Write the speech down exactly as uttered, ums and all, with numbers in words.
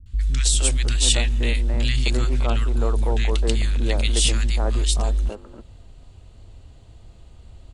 सुष्मिता शेर ने लेही काफी लड़कों को डेट किया, लेकिन शादी आज तक